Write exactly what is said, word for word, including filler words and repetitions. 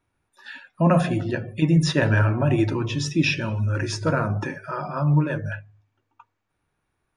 Ha una figlia ed insieme al marito gestisce un ristorante a Angoulême.